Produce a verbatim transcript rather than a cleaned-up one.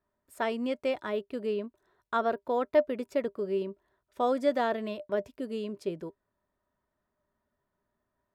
സൈന്യത്തെ അയയ്ക്കുകയും അവർ കോട്ട പിടിച്ചെടുക്കുകയും ഫൗജദാറിനെ വധിക്കുകയും ചെയ്തു.